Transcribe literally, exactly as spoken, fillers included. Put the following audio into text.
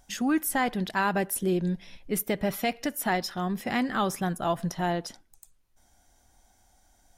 Schulzeit und Arbeitsleben ist der perfekte Zeitraum für einen Auslandsaufenthalt.